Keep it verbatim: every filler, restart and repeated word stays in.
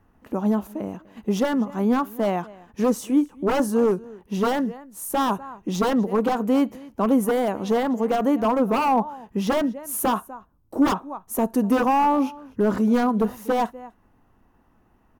Le rien faire. J'aime rien faire. Je suis oiseux. J'aime ça. J'aime regarder dans les airs. J'aime regarder dans le vent. J'aime ça. Quoi? Ça te dérange, le rien de faire?